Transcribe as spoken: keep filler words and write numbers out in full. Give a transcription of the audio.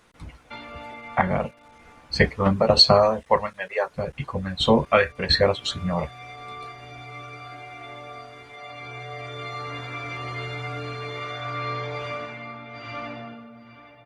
Agar se quedó embarazada de forma inmediata y comenzó a despreciar a su señora.